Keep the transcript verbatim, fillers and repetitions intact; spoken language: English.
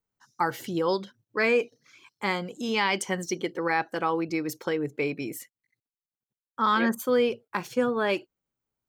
our field, right? And E I tends to get the rap that all we do is play with babies. Honestly, yep. I feel like